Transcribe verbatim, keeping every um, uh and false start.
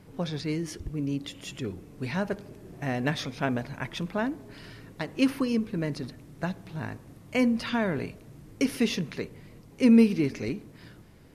What it is we need to do. We have a, a National Climate Action Plan, and if we implemented that plan entirely, efficiently, immediately,